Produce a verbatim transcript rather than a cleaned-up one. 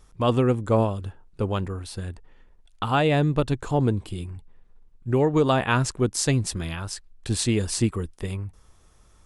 "Mother of God," the wanderer said, "I am but a common king, nor will I ask what saints may ask, to see a secret thing.